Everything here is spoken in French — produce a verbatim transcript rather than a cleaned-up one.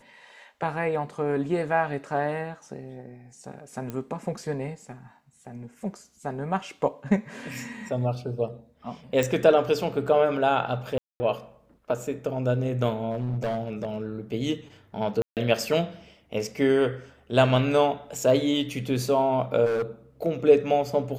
Pareil, entre Liévard et Traer, c'est- ça, ça ne veut pas fonctionner, ça, ça ne fonc- ça ne marche pas. Ça marche pas. Ah. Et est-ce que tu as l'impression que quand même là, après avoir passé tant d'années dans, dans, dans le pays, en totale immersion, est-ce que là maintenant, ça y est, tu te sens euh, complètement cent pour